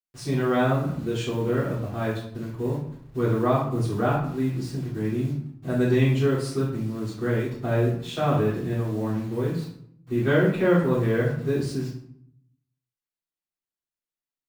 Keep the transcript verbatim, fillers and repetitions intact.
seen around the shoulder of the highest pinnacle, where the rock was rapidly disintegrating, and the danger of slipping was great, I shouted in a warning voice, "Be very careful here. This is